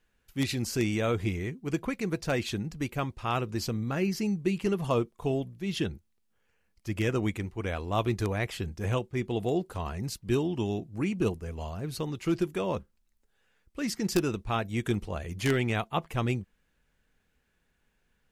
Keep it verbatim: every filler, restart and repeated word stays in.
Vision C E O here with a quick invitation to become part of this amazing beacon of hope called Vision. Together we can put our love into action to help people of all kinds build or rebuild their lives on the truth of God. Please consider the part you can play during our upcoming